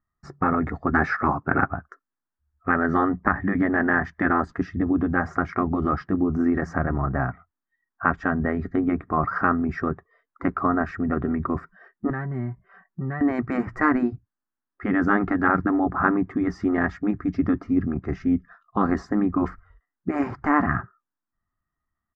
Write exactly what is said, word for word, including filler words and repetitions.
برای خودش راه برود. رمضان پهلوی ننه‌اش دراز کشیده بود و دستش را گذاشته بود زیر سر مادر. هر چند دقیقه یک بار خم میشد، تکانش میداد و میگفت ننه، ننه بهتری. پیرزن که درد مبهمی توی سینه‌اش میپیچید و تیر میکشید، آهسته میگفت بهترم.